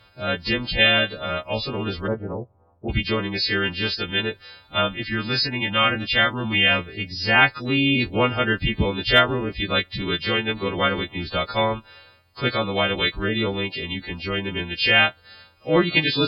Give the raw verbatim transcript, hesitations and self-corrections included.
uh, Dimcad, uh, also known as Reginald, will be joining us here in just a minute. Um, if you're listening and not in the chat room, we have exactly one hundred people in the chat room. If you'd like to uh, join them, go to wide awake news dot com, click on the Wide Awake Radio link, and you can join them in the chat. Or you can just listen